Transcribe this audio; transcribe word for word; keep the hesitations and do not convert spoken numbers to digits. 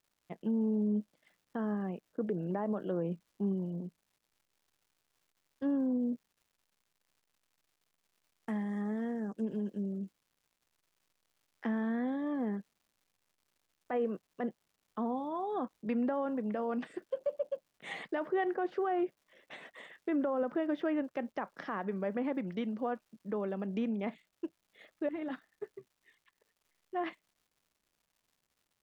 อืมใช่คือบิ่มได้หมดเลยอืมอืมอ่าอืมอืมอืมอ่าไปมันอ๋อบิ่มโดนบิ่มโดนแล้วเพื่อนก็ช่วยบิ่มโดนแล้วเพื่อนก็ช่วยกันจับขาบิ่มไว้ไม่ให้บิ่มดิ้นเพราะว่าโดนแล้วมันดิ้นไงเพื่อให้เราได้